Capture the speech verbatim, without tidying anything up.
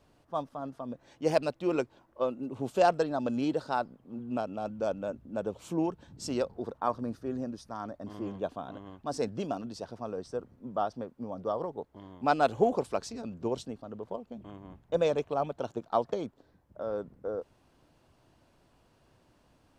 van, van, van. Je hebt natuurlijk, uh, hoe verder je naar beneden gaat, naar, naar, naar, naar de vloer, zie je over het algemeen veel Hindustanen en veel Javanen. Mm-hmm. Maar zijn die mannen die zeggen van luister, baas met Miwan Dwabroko. Mm-hmm. Maar naar het hoger vlak zie je een doorsnee van de bevolking. Mm-hmm. In mijn reclame tracht ik altijd uh, uh,